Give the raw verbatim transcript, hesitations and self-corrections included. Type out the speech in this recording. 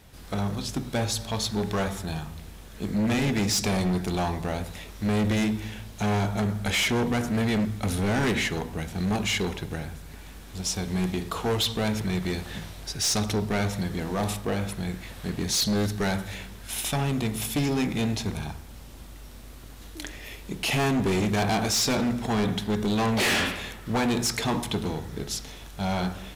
Uh, what's the best possible breath now? It may be staying with the long breath, maybe uh, a, a short breath, maybe a, a very short breath, a much shorter breath. As I said, maybe a coarse breath, maybe a, a subtle breath, maybe a rough breath, maybe, maybe a smooth breath. Finding, feeling into that. It can be that at a certain point with the long breath, when it's comfortable, it's uh,